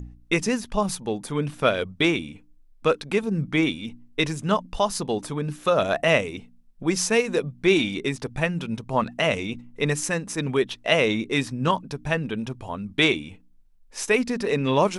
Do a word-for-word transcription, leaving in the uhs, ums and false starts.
It is possible to infer B, but given B, it is not possible to infer A. We say that B is dependent upon A in a sense in which A is not dependent upon B. Stated in logical